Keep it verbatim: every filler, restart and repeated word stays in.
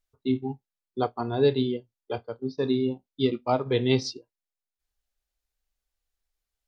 la panadería, la carnicería y el bar Venecia.